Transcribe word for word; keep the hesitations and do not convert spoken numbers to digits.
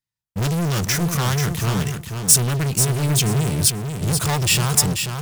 Whether you love true crime or comedy, celebrity interviews or news, you call the shots on